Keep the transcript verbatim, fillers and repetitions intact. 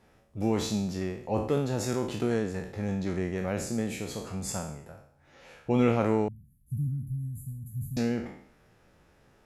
무엇인지 어떤 자세로 기도해야 되는지 우리에게 말씀해 주셔서 감사합니다. 오늘 하루 기도를 통해서 자신을